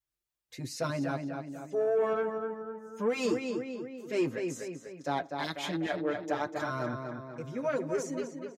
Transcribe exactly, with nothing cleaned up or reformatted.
to sign up for free favorites dot action network dot com. If you are listening